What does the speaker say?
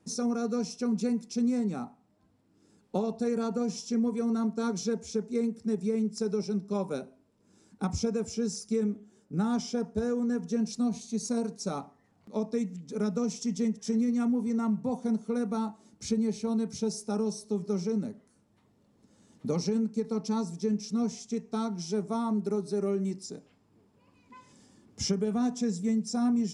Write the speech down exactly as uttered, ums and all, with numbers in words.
są radością dziękczynienia. O tej radości mówią nam także przepiękne wieńce dożynkowe, a przede wszystkim nasze pełne wdzięczności serca. O tej radości dziękczynienia mówi nam bochen chleba przyniesiony przez starostów dożynek. Dożynki to czas wdzięczności także wam, drodzy rolnicy. Przybywacie z wieńcami